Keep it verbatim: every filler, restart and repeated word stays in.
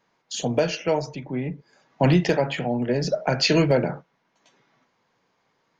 son bachelor's degree en littérature anglaise à Tiruvalla.